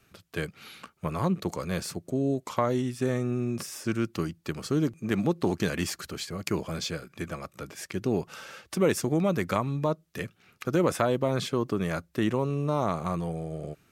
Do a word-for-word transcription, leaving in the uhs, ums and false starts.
だって、まあ、なんとかねそこを改善するといってもそれで、でもっと大きなリスクとしては今日お話は出なかったですけど、つまりそこまで頑張って例えば裁判所とねやっていろんなあの